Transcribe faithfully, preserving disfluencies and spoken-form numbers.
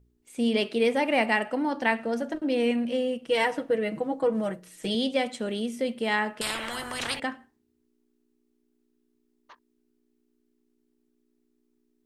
Si le quieres agregar como otra cosa, también eh, queda súper bien como con morcilla, chorizo y queda, queda muy, muy rica.